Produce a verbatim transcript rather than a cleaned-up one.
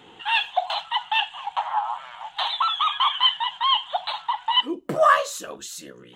Why so serious?